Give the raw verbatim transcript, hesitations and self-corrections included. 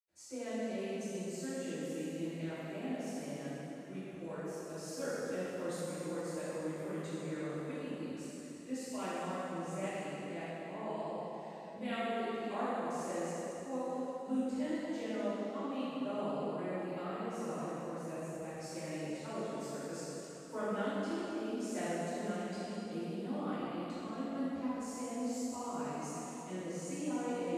Stan Haines insurgency in Afghanistan reports assert, and of course the reports that we're referring to here are WikiLeaks. This by Mark Mazzetti et al. Now, the, the article says, quote, Lieutenant General Hamid Gul ran the I S I, of course that's the Pakistani intelligence service, from nineteen eighty-seven to nineteen eighty-nine, a time when Pakistani spies and the C I A